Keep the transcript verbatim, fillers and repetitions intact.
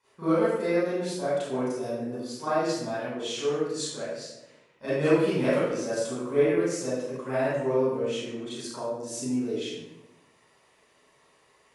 Whoever failed in respect towards them in the slightest matter was sure of disgrace, and Milky never possessed to a greater extent the grand royal virtue which is called dissimulation.